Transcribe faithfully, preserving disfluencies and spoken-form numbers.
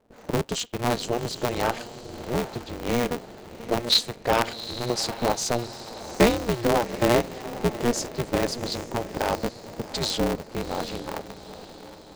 frutos e nós vamos ganhar muito dinheiro, vamos ficar numa situação bem melhor até do que se tivéssemos encontrado o tesouro que imaginávamos.